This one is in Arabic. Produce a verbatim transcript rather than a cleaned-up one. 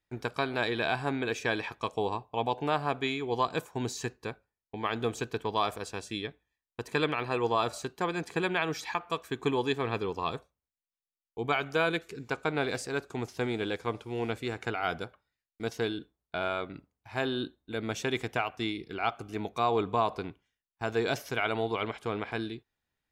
انتقلنا إلى أهم الأشياء اللي حققوها، ربطناها بوظائفهم الستة، هم عندهم ستة وظائف أساسية، فتكلمنا عن هذه الوظائف الستة، وبعدين تكلمنا عن وش تحقق في كل وظيفة من هذه الوظائف. وبعد ذلك انتقلنا لأسئلتكم الثمينة اللي أكرمتمونا فيها كالعادة، مثل هل لما شركة تعطي العقد لمقاول باطن هذا يؤثر على موضوع المحتوى المحلي؟